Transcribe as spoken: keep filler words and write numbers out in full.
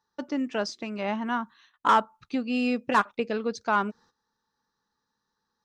बहुत इंटरेस्टिंग है, है ना? आप क्योंकि प्रैक्टिकल कुछ काम